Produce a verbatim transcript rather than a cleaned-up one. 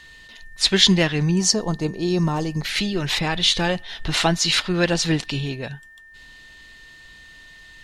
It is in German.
Zwischen der Remise und dem ehemaligen Vieh- und Pferdestall befand sich früher das Wildgehege.